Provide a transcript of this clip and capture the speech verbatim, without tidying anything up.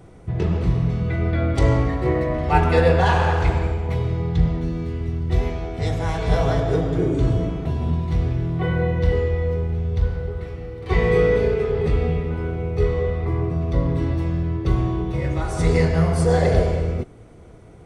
What good am I if I know I don't do? If I see it, don't say.